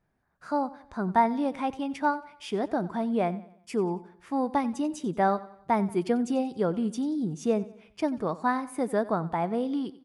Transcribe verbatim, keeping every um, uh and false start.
后捧瓣略开天窗，舌短宽圆，主腹半尖起兜，瓣子中间有绿金引线，正朵花色泽广白微绿。